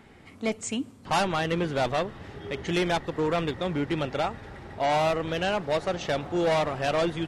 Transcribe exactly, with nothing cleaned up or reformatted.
Let's see. Hi, my name is Vaibhav. Actually मैं आपका programme देखता हूँ ब्यूटी मंत्रा और मैंने ना बहुत सारे शैम्पू और हेयर ऑयल्स यूज